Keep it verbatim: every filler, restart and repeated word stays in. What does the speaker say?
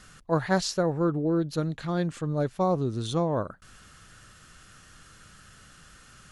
Or hast thou heard words unkind from thy father the Tsar?